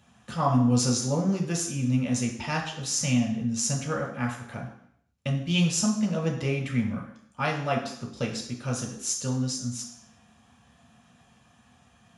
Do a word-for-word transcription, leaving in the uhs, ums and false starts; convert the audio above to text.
Common was as lonely this evening as a patch of sand in the center of Africa, and being something of a daydreamer, I liked the place because of its stillness and silence.